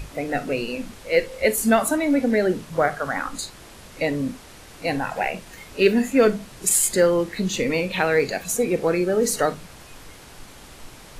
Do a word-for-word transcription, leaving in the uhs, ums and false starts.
thing that we, it, it's not something we can really work around in, in that way. Even if you're still consuming a calorie deficit, your body really struggles.